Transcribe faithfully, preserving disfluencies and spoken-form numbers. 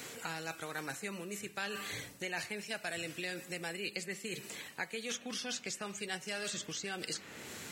a la programación municipal de la Agencia para el Empleo de Madrid, es decir, aquellos cursos que están financiados exclusivamente